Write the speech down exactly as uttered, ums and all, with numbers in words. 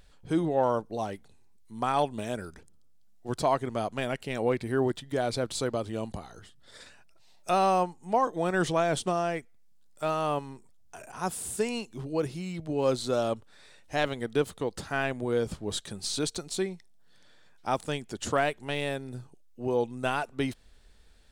who are, like, mild-mannered. We're talking about, man, I can't wait to hear what you guys have to say about the umpires. Um, Mark Winters last night, um, I think what he was uh, having a difficult time with was consistency. I think the TrackMan will not be